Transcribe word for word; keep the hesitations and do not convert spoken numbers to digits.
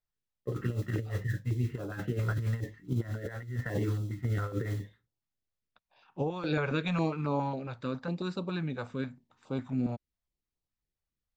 porque la inteligencia artificial hacía imágenes y ya no era necesario un diseñador de ellos. Oh, la verdad que no, no, no estaba al tanto de esa polémica. Fue, fue como